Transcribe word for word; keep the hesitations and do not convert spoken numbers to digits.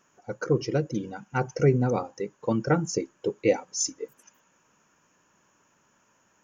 a croce latina a tre navate con transetto e abside.